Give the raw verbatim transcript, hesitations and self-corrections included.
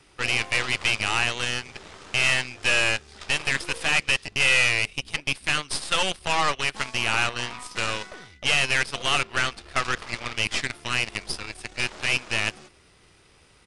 running a very big island, and uh, then there's the fact that uh, he can be found so far away from the island, so yeah, there's a lot of ground to cover if you want to make sure to find him, so it's a good thing that